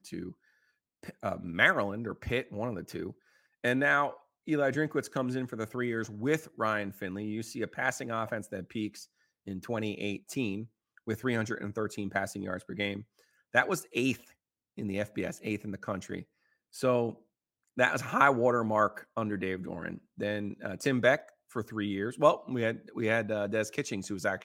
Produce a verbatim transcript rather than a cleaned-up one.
to uh, Maryland or Pitt, one of the two. And now Eli Drinkwitz comes in for the three years with Ryan Finley. You see a passing offense that peaks in twenty eighteen with three hundred thirteen passing yards per game. That was eighth in the F B S, eighth in the country. So that was a high water mark under Dave Doeren. Then uh, Tim Beck for three years. Well, we had we had uh, Des Kitchings, who was actually